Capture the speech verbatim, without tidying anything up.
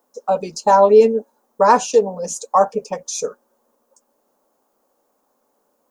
of Italian rationalist architecture.